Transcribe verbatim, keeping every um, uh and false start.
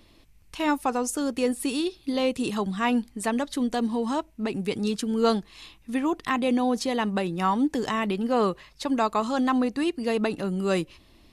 Theo Phó Giáo sư Tiến sĩ Lê Thị Hồng Hanh, Giám đốc Trung tâm Hô hấp Bệnh viện Nhi Trung ương, virus adeno chia làm bảy nhóm từ A đến G, trong đó có hơn năm mươi tuýp gây bệnh ở người.